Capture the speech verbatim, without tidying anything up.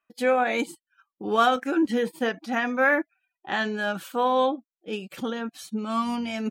Joyce, welcome to September and the full eclipse moon in